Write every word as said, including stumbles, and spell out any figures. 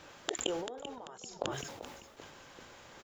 илону маску